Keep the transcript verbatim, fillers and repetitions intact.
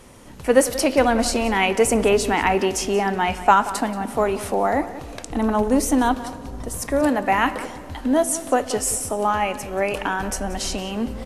For this particular machine, I disengaged my I D T on my F O F twenty-one forty-four, and I'm going to loosen up the screw in the back, and this foot just slides right onto the machine.